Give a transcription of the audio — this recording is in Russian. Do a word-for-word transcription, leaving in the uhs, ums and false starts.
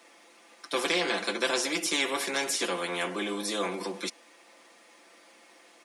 В то время, когда развитие и его финансирование были уделом группы